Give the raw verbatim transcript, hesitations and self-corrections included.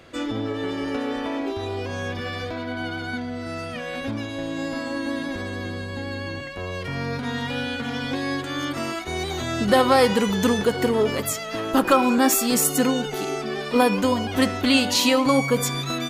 Давай друг друга трогать, пока у нас есть руки, ладонь, предплечье, локоть.